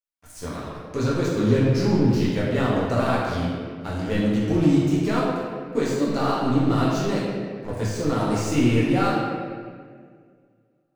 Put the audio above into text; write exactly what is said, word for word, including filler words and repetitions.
Poi se a questo gli aggiungi che abbiamo Draghi a livello di politica, questo dà un'immagine professionale seria